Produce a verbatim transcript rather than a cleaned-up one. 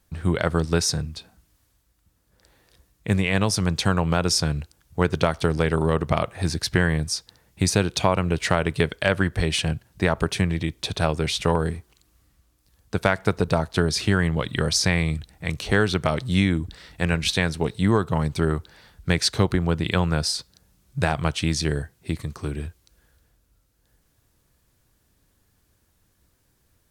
who ever listened. In the Annals of Internal Medicine, where the doctor later wrote about his experience, he said it taught him to try to give every patient the opportunity to tell their story. The fact that the doctor is hearing what you are saying and cares about you and understands what you are going through makes coping with the illness that much easier, he concluded.